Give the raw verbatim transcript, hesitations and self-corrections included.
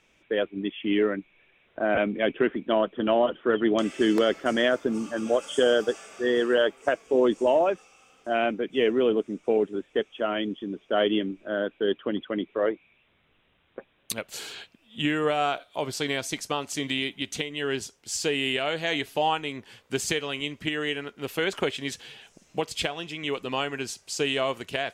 thousand this year, and um, you know, terrific night tonight for everyone to uh, come out and, and watch uh, the, their uh, C A F boys live. Um, but yeah, really looking forward to the step change in the stadium uh, for twenty twenty-three. Yep. You're uh, obviously now six months into your, your tenure as C E O. How are you finding the settling in period? And the first question is, what's challenging you at the moment as C E O of the C A F?